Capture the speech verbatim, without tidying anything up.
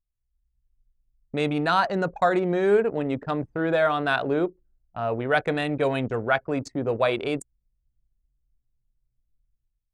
maybe not in the party mood when you come through there on that loop, uh, we recommend going directly to the white eight